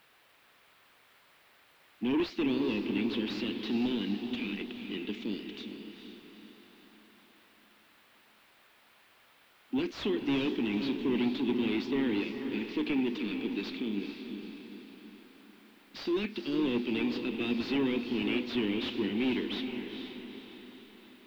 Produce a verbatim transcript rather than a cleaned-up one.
Notice that all openings are set to none type in default. Let's sort the openings according to the glazed area by clicking the top of this column. Select all openings above zero point eight zero square meters.